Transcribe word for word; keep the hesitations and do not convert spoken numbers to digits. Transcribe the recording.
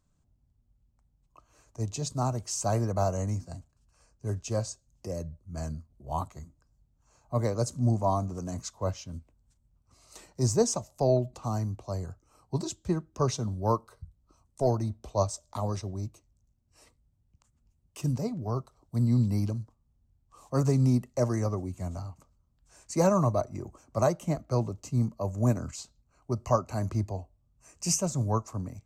They're just not excited about anything. They're just dead men walking. Okay, let's move on to the next question. Is this a full-time player? Will this person work forty plus hours a week? Can they work when you need them? Or do they need every other weekend off? See, I don't know about you, but I can't build a team of winners with part-time people. It just doesn't work for me.